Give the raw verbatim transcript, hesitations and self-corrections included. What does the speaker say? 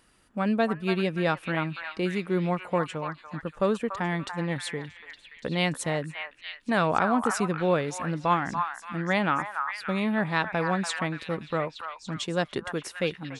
Won by the beauty of the offering, Daisy grew more cordial and proposed retiring to the nursery, but Nan said, "No, I want to see the boys and the barn," and ran off, swinging her hat by one string till it broke when she left it to its fate on the